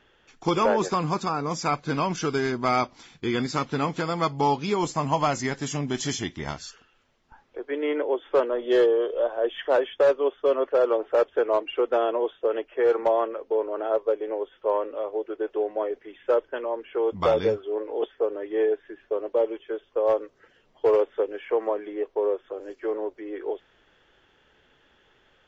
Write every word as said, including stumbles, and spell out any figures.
کدام بله. استان‌ها تا الان ثبت نام شده و یعنی ثبت نام کردن و باقی استان‌ها وضعیتشون به چه شکلی هست؟ ببینین استان‌های هشت هشت از استان‌ها تا الان ثبت نام شدن. استان کرمان به عنوان اولین استان حدود دو ماه پیش ثبت نام شد. بله. بعد از اون استان‌های سیستان و بلوچستان، خراسان شمالی، خراسان جنوبی،